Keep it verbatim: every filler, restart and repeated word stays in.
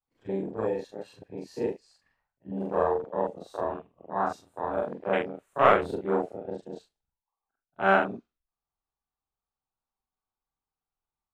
to where specifically sits in the world of the Song of Ice and Fire and Game of Thrones that the author has just um,